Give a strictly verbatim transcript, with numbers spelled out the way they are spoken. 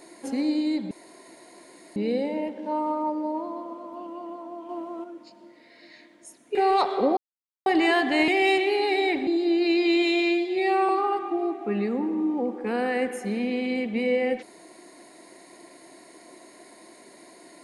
тебе калач. Спя оля деревья, я куплю-ка тебе